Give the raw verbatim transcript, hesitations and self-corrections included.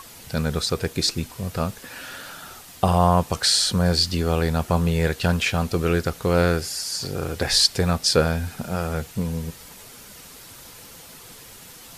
ten nedostatek kyslíku a tak. A pak jsme jezdívali na Pamír, Tian Shan, to byly takové destinace,